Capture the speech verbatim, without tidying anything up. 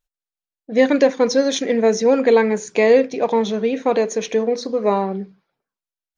Während der französischen Invasion gelang es Sckell, die Orangerie vor der Zerstörung zu bewahren.